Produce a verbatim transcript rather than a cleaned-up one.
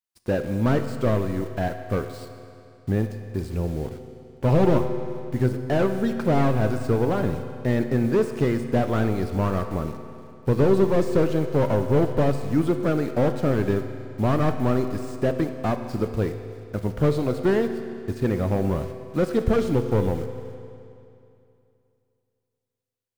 that might startle you at first. Mint is no more. But hold on, because every cloud has a silver lining, and in this case, that lining is Monarch Money. For those of us searching for a robust, user-friendly alternative, Monarch Money is stepping up to the plate. And from personal experience, it's hitting a home run. Let's get personal for a moment.